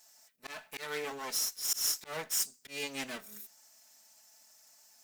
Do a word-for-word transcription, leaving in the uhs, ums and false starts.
that area where it starts being in a